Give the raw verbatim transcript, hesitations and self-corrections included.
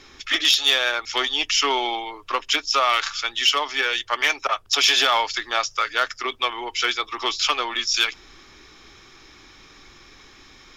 w Pilźnie, w Wojniczu, Probczycach, w Sędziszowie i pamięta, co się działo w tych miastach, jak trudno było przejść na drugą stronę ulicy, jak